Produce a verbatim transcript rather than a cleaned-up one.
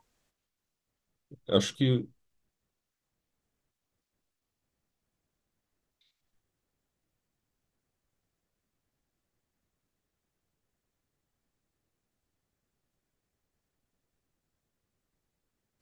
Acho que